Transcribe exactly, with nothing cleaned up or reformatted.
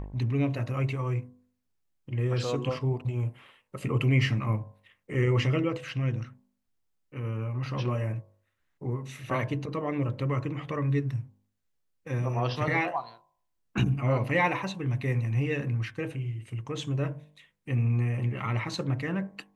الدبلومه بتاعت الاي تي اي اللي هي ما شاء الست الله. شهور دي في الاوتوميشن. اه آه، وشغال دلوقتي في شنايدر. آه، ما شاء ما شاء الله يعني. وف- اه فاكيد طبعا مرتبه اكيد محترم جدا. طب ما هو آه، فهي شنايدر ع- طبعا يعني. اه اه فهي على حسب المكان. يعني هي المشكله في ال- في القسم ده ان على حسب مكانك